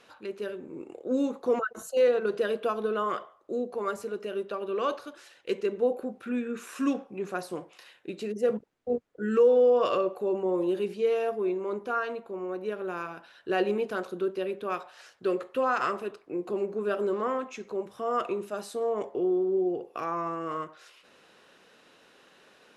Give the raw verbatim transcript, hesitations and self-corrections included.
les terri- où commençait le territoire de l'un, où commençait le territoire de l'autre, était beaucoup plus flou d'une façon. Utiliser beaucoup l'eau euh, comme une rivière ou une montagne, comme on va dire la, la limite entre deux territoires. Donc toi, en fait, comme gouvernement, tu comprends une façon où, euh,